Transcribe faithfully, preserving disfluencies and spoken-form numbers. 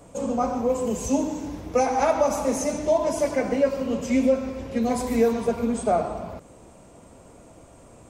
do Mato Grosso do Sul para abastecer toda essa cadeia produtiva que nós criamos aqui no estado.